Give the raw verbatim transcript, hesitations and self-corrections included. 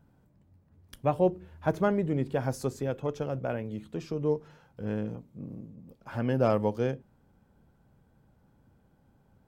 و خب حتما میدونید که حساسیت ها چقدر برانگیخته شد و همه در واقع